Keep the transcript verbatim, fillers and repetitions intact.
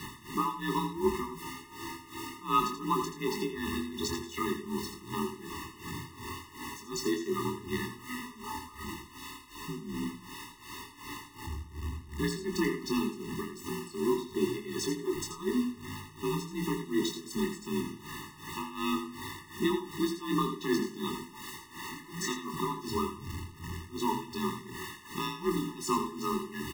Well, we have on wardrobe. Ah, just wanted me to get here and just destroy the most of the house. So that's basically what I'm here. This is going to take time for the breaks then, so we'll just be here. So we've got time. But let's see if I can reach this next time. Um, you know, this time I'll choose it down. So I've got as well. There's one down here. Uh, we're going to put this on here.